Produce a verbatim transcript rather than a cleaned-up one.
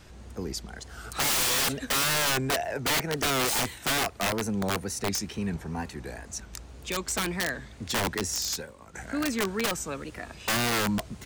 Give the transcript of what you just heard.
Elise Myers. Um, and back in the day, I thought I was in love with Stacey Keenan from My Two Dads. Joke's on her. Joke is so on her. Who is your real celebrity crush? Um,